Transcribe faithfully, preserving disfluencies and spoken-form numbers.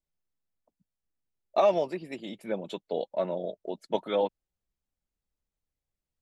ああ、もうぜひぜひいつでもちょっと、あの、お僕がお